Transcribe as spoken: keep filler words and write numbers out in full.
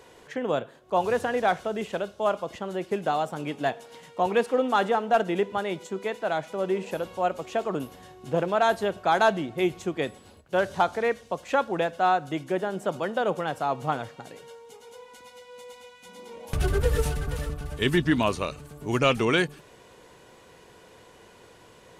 दक्षिणवर काँग्रेस आणि राष्ट्रवादी शरद पवार पक्षाने देखील दावा सांगितलाय। काँग्रेसकडून माजी आमदार दिलीप माने इच्छुक आहेत, तर राष्ट्रवादी शरद पवार पक्षाकडून धर्मराज काडादी हे इच्छुक आहेत। तर ठाकरे पक्षापुढे आता दिग्गजांचं बंड रोखण्याचं आव्हान असणार आहे। एबीपी माझा, उघडा डोळे